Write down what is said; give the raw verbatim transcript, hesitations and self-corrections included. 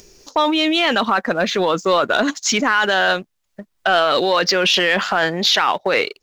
方便面的话可能是我做的，其他的呃我就是很少会